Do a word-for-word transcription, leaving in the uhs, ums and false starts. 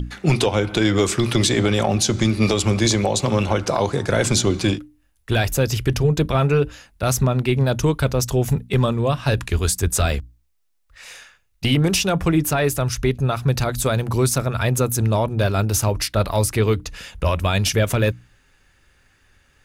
unterhalb der Überflutungsebene anzubinden, dass man diese Maßnahmen halt auch ergreifen sollte. Gleichzeitig betonte Brandl, dass man gegen Naturkatastrophen immer nur halb gerüstet sei. Die Münchner Polizei ist am späten Nachmittag zu einem größeren Einsatz im Norden der Landeshauptstadt ausgerückt. Dort war ein Schwerverletzter